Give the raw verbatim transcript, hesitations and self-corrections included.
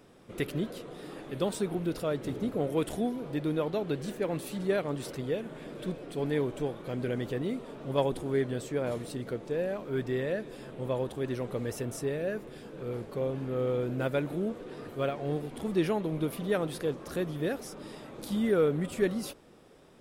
technique. Et dans ce groupe de travail technique, on retrouve des donneurs d'ordre de différentes filières industrielles, toutes tournées autour quand même de la mécanique. On va retrouver bien sûr Airbus Hélicoptère, E D F, on va retrouver des gens comme S N C F, euh, comme euh, Naval Group. Voilà, on retrouve des gens donc, de filières industrielles très diverses qui euh, mutualisent